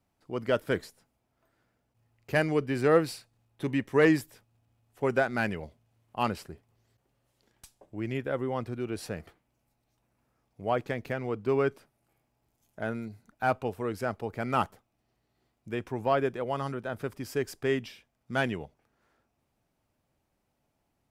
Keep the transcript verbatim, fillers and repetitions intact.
what got fixed. Kenwood deserves to be praised for that manual, honestly. We need everyone to do the same. Why can Kenwood do it and Apple, for example, cannot? They provided a one hundred fifty-six page manual.